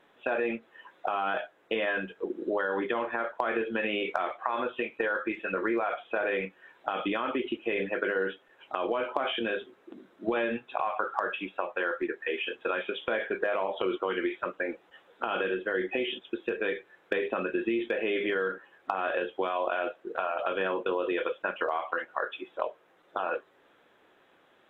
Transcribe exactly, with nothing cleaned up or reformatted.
setting, uh, and where we don't have quite as many uh, promising therapies in the relapse setting uh, beyond B T K inhibitors, uh, one question is when to offer CAR T-cell therapy to patients. And I suspect that that also is going to be something uh, that is very patient-specific based on the disease behavior, uh, as well as uh, availability of a center offering CAR T-cell uh,